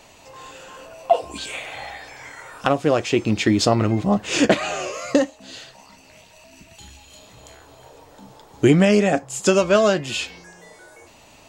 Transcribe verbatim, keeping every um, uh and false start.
Oh yeah. I don't feel like shaking trees, so I'm gonna move on. We made it to the village.